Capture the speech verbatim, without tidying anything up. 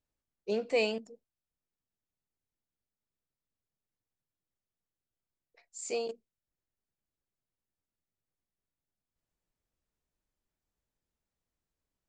Entendo. Sim,